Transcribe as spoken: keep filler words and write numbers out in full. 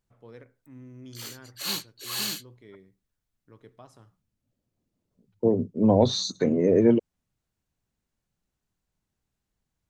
poder minar, o sea, qué es lo que, lo que pasa. Pues, no sé,